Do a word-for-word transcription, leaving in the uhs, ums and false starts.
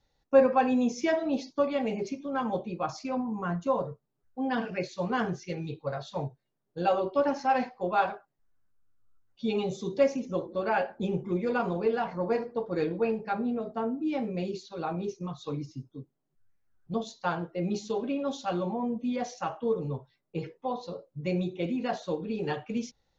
Pero para iniciar una historia necesito una motivación mayor, una resonancia en mi corazón. La doctora Sara Escobar, quien en su tesis doctoral incluyó la novela Roberto por el buen camino, también me hizo la misma solicitud. No obstante, mi sobrino Salomón Díaz Saturno, esposo de mi querida sobrina Cris